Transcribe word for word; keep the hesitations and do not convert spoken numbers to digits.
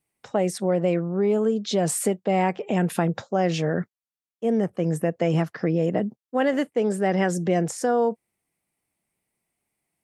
place where they really just sit back and find pleasure in the things that they have created. One of the things that has been so